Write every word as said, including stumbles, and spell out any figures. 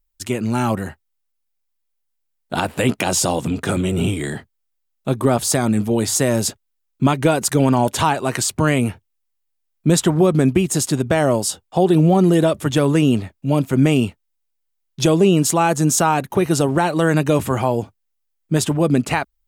It's getting louder. I think I saw them come in here, a gruff-sounding voice says. My gut's going all tight like a spring. Mister Woodman beats us to the barrels, holding one lid up for Jolene, one for me. Jolene slides inside quick as a rattler in a gopher hole. Mister Woodman taps